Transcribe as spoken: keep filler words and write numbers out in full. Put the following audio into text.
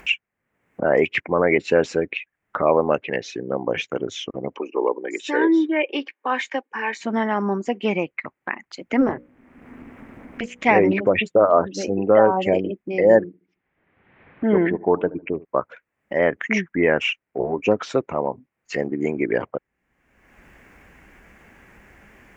Ha, ekipmana geçersek kahve makinesinden başlarız. Sonra buzdolabına geçeriz. Sence ilk başta personel almamıza gerek yok bence, değil mi? Biz kendimiz ilk başta aslında kendi, eğer hmm. yok yok orada bir dur bak. Eğer küçük hmm. bir yer olacaksa tamam. Sen dediğin gibi yaparız.